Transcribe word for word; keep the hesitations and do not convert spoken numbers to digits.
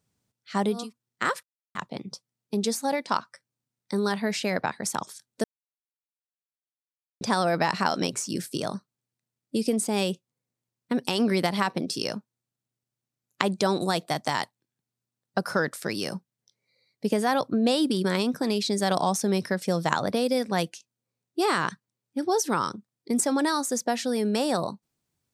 How did well, you after it happened? And just let her talk and let her share about herself. The- Tell her about how it makes you feel. You can say, I'm angry that happened to you. I don't like that that occurred for you. Because that'll, maybe my inclination is that'll also make her feel validated. Like, yeah, it was wrong. And someone else, especially a male,